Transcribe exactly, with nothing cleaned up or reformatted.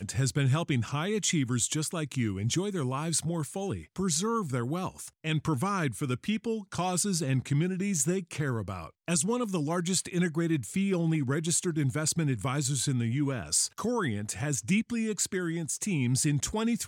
has been helping high achievers just like you enjoy their lives more fully, preserve their wealth, and provide for the people, causes, and communities they care about. As one of the largest integrated fee-only registered investment advisors in the U S, Corient has deeply experienced teams in twenty-three